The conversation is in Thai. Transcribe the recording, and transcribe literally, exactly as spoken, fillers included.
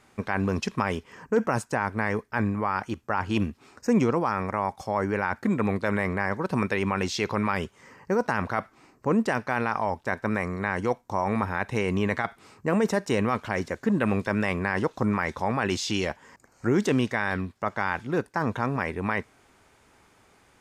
การเมืองชุดใหม่โดยปราศจากนายอันวาอิบราฮิมซึ่งอยู่ระหว่างรอคอยเวลาขึ้นดำรงตำแหน่งนายรัฐมนตรีมาเลเซียคนใหม่แล้วก็ตามครับผลจากการลาออกจากตำแหน่งนายกของมหาเทนี้นะครับยังไม่ชัดเจนว่าใครจะขึ้นดำรงตำแหน่งนายกคนใหม่ของมาเลเซียหรือจะมีการประกาศเลือกตั้งครั้งใหม่หรือไม่